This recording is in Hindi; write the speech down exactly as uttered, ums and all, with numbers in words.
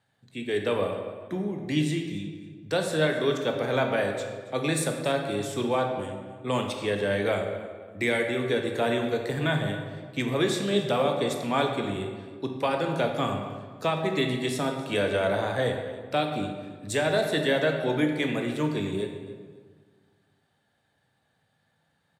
की गई दवा टू डी जी की दस हज़ार डोज का पहला बैच अगले सप्ताह के शुरुआत में लॉन्च किया जाएगा। डी आर डी ओ के अधिकारियों का कहना है कि भविष्य में दवा के इस्तेमाल के लिए उत्पादन का काम काफ़ी तेज़ी के साथ किया जा रहा है ताकि ज़्यादा से ज़्यादा कोविड के मरीजों के लिए